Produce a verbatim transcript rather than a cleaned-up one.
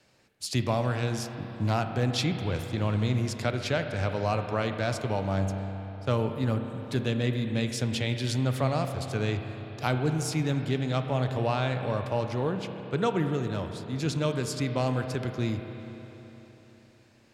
Steve Ballmer has not been cheap with, you know what I mean? He's cut a check to have a lot of bright basketball minds. So, you know, did they maybe make some changes in the front office? Do they, I wouldn't see them giving up on a Kawhi or a Paul George, but nobody really knows. You just know that Steve Ballmer typically